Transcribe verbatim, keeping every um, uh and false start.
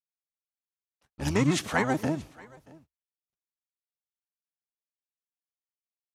And maybe just pray right then.